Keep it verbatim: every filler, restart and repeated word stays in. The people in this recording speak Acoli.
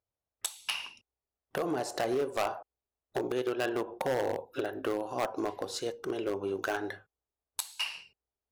Thomas Tayeva obedo lalub kor ladwo ot moko cik me lobo Uganda.